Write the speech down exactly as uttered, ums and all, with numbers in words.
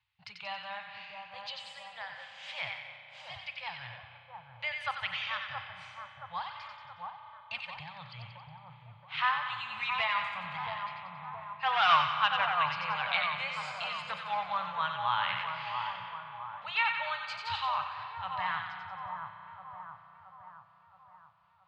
Together, they just seem to fit, fit together. Then something happens. What? Infidelity. How do you rebound from that? Hello, I'm Beverly Taylor, and this is the four one one Live. We are going to talk about